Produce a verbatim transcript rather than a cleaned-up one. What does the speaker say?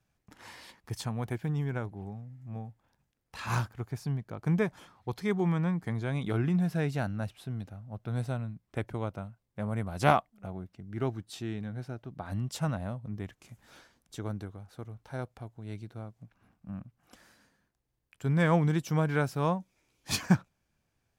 그쵸, 뭐 대표님이라고 뭐 다 그렇겠습니까? 근데 어떻게 보면은 굉장히 열린 회사이지 않나 싶습니다. 어떤 회사는 대표가 다 내 말이 맞아! 라고 이렇게 밀어붙이는 회사도 많잖아요. 근데 이렇게 직원들과 서로 타협하고 얘기도 하고 음. 좋네요. 오늘이 주말이라서